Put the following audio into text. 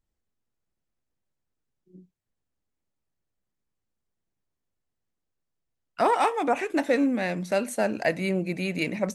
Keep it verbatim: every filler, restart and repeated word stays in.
اه اه، ما براحتنا، فيلم مسلسل قديم جديد يعني، احنا بس